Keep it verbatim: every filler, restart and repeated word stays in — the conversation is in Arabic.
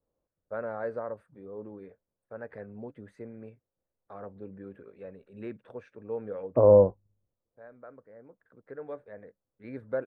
فانا عايز اعرف بيقولوا ايه. فانا كان موتي وسمي اعرف دول بيقولوا يعني ليه، بتخش تقول لهم يقعدوا. اه. فاهم بقى، ما كان- يعني ممكن بيتكلموا بقى في- يعني بيجي في بال